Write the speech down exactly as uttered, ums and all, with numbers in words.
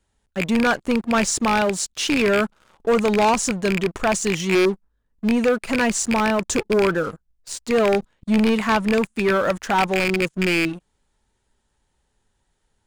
I do not think my smiles cheer, or the loss of them depresses you. Neither can I smile to order. Still, you need have no fear of traveling with me.